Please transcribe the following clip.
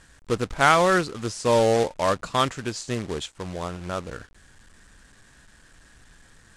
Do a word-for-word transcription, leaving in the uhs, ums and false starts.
but the powers of the soul are contradistinguished from one another.